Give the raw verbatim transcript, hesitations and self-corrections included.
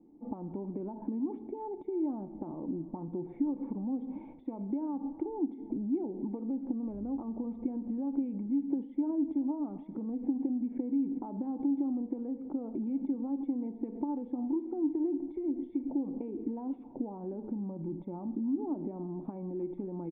pantofi de la... Noi nu știam ce e asta, pantofiori frumoși, și abia atunci eu, vorbesc în numele meu, am conștientizat că există și altceva și că noi suntem diferiți. Abia atunci am înțeles că e ceva ce ne separă și am vrut să înțeleg ce și cum. Ei, la școală, când mă duceam, nu aveam hainele cele mai